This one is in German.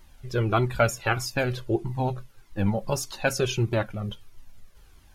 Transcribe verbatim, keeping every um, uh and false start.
Sie liegt im Landkreis Hersfeld-Rotenburg im osthessischen Bergland.